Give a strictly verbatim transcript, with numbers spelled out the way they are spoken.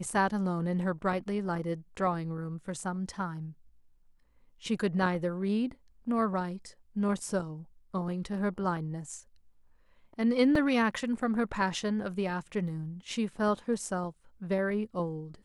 sat alone in her brightly lighted drawing-room for some time. She could neither read, nor write, nor sew, owing to her blindness, and in the reaction from her passion of the afternoon she felt herself very old